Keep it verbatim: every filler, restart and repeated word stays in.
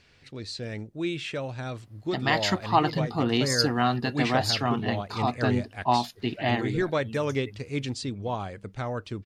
Actually saying we shall have good the Metropolitan Police surrounded the restaurant and cordoned off the area. We hereby delegate to Agency Y the power to